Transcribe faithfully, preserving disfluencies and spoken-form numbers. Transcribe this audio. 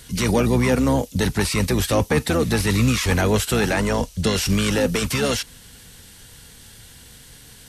llegó al gobierno del presidente Gustavo Petro desde el inicio, en agosto del año dos mil veintidós.